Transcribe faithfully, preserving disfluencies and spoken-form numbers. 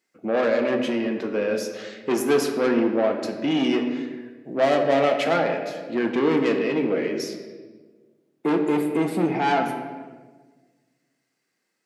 more energy into this. Is this where you want to be? Why, why not try it? You're doing it anyways. If, if, if you have